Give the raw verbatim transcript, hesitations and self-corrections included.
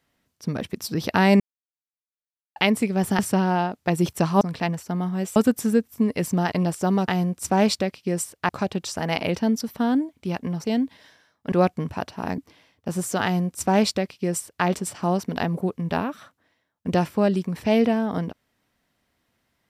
zum Beispiel zu sich ein. Das Einzige, was er ist, bei sich zu Hause, ein kleines Sommerhäuschen, zu Hause zu sitzen, ist mal in das Sommer ein zweistöckiges Cottage seiner Eltern zu fahren. Die hatten noch Serien und dort ein paar Tage. Das ist so ein zweistöckiges altes Haus mit einem roten Dach und davor liegen Felder und